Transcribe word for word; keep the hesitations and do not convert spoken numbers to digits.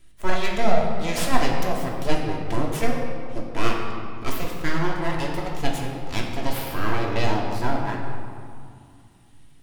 For you know, you shut it different plainly, don't you? He begged, as he followed her into the kitchen after the sorry meal was over.